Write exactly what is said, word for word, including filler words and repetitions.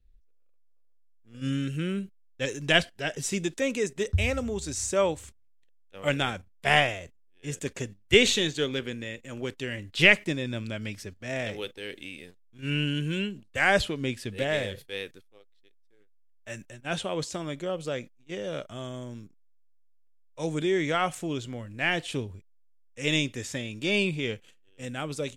Mm-hmm. That, that's that. See, the thing is, the animals itself oh, are not bad. Yeah. It's the conditions they're living in and what they're injecting in them that makes it bad. And what they're eating. Mm-hmm. That's what makes it they bad. Fed the fuck shit too. And and that's why I was telling the girl, I was like, yeah, um, over there, y'all food is more natural. It ain't the same game here. Yeah. And I was like,